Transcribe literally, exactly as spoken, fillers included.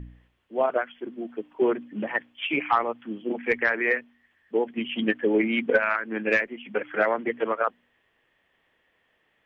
وا باشتر بوو کە کورد لە هەرچی حاڵەت و زۆفێکا بێ بۆ وەختێکی نەتەوەیی بە نوێنەرایەتێکی بەرفراوان بێتە بەغا